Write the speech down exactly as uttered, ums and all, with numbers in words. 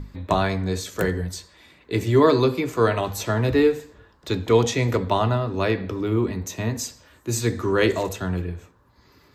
buying this fragrance. If you are looking for an alternative to Dolce and Gabbana light blue intense, this is a great alternative.